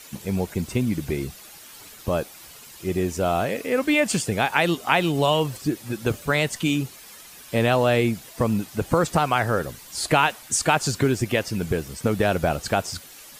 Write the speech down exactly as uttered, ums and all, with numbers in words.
and will continue to be. But it is, uh, it'll be interesting. I I, I loved the, the Franzke in L A from the first time I heard him. Scott Scott's as good as it gets in the business, no doubt about it. Scott's